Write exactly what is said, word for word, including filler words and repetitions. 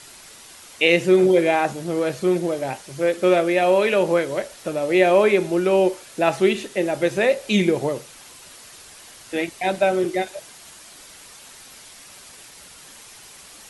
Es un juegazo, es un juegazo. Todavía hoy lo juego, ¿eh? Todavía hoy emulo la Switch en la P C y lo juego. Me encanta, me encanta.